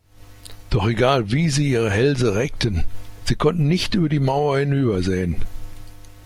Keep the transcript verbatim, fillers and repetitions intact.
Doch egal wie sie ihre Hälse reckten, sie konnten nicht über die Mauer hinübersehen.